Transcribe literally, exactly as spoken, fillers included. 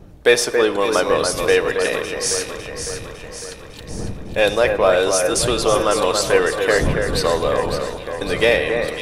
Basically one of my most favorite games. And likewise, this was one of my most favorite characters, although in the game,